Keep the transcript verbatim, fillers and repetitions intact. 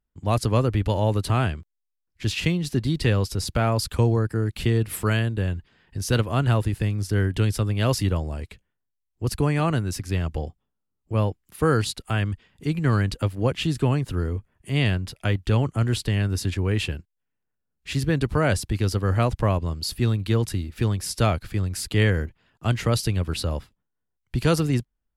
lots of other people all the time. Just change the details to spouse, coworker, kid, friend, and instead of unhealthy things, they're doing something else you don't like. What's going on in this example? Well, first, I'm ignorant of what she's going through, and I don't understand the situation. She's been depressed because of her health problems, feeling guilty, feeling stuck, feeling scared, untrusting of herself. Because of these